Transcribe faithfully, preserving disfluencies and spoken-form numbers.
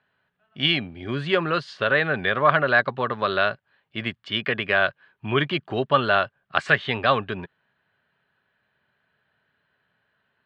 ఈ మ్యూజియంలో సరైన నిర్వహణ లేకపోవడం వల్ల ఇది చీకటిగా, మురికి కూపంలా, అసహ్యంగా ఉంటుంది.